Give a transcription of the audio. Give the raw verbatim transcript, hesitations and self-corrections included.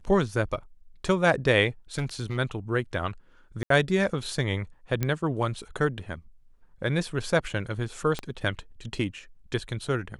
Poor Zeppa! Till that day, since his mental breakdown, the idea of singing had never once occurred to him, and this reception of his first attempt to teach disconcerted him.